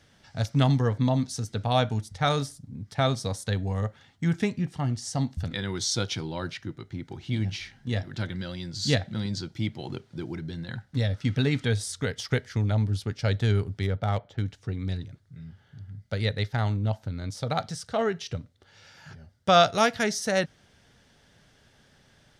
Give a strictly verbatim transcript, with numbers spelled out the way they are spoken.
a number of months as the Bible tells tells us they were, you would think you'd find something. And it was such a large group of people, huge. Yeah, yeah. We're talking millions, yeah. millions of people that, that would have been there. Yeah, if you believe the script, scriptural numbers, which I do, it would be about two to three million. Mm-hmm. But yet they found nothing, and so that discouraged them. Yeah. But like I said,